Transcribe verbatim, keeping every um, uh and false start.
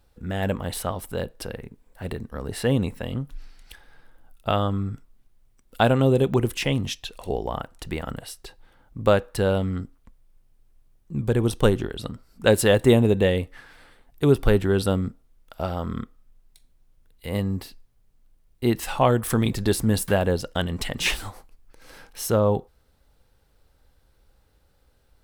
mad at myself that I, I didn't really say anything. Um, I don't know that it would have changed a whole lot, to be honest. But um, but it was plagiarism. That's it. At the end of the day, it was plagiarism. Um, and it's hard for me to dismiss that as unintentional. So